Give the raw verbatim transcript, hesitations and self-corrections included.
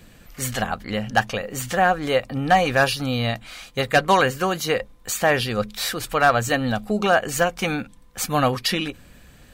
Zdravlje. Dakle, zdravlje najvažnije, jer kad bolest dođe, staje život, usporava zemljina kugla, zatim smo naučili